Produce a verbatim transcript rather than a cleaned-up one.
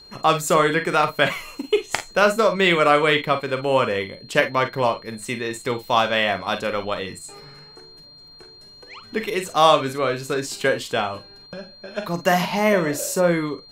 I'm sorry, look at that face. That's not me when I wake up in the morning, check my clock and see that it's still five A M I don't know what is. Look at its arm as well, it's just like stretched out. God, the hair is so